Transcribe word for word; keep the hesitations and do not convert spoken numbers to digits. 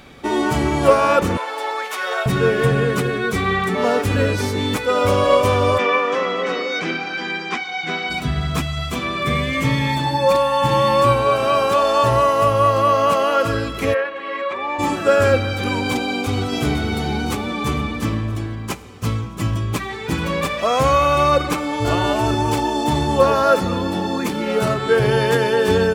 Madrecita, igual que mi juventud, arru, arru, arru,